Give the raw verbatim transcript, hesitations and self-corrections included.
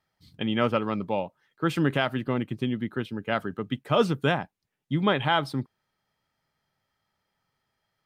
and he knows how to run the ball. Christian McCaffrey is going to continue to be Christian McCaffrey. But because of that, you might have some